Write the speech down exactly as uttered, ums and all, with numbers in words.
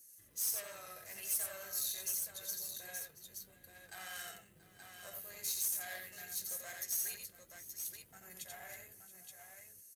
So any cells just just woke up. Um, hopefully she's tired enough to go back to sleep. On the drive. On the drive.